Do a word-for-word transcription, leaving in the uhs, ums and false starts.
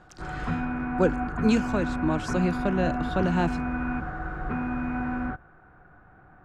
Well, níl chuir mar so hí chuile chuile hafa